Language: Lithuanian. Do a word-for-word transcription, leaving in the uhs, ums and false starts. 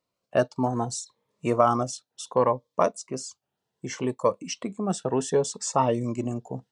Etmonas Ivanas Skoropadskis išliko ištikimas Rusijos sąjungininku.